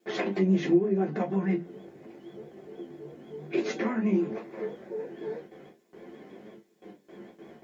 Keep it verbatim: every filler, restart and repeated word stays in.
Something is moving on top of it. It's turning.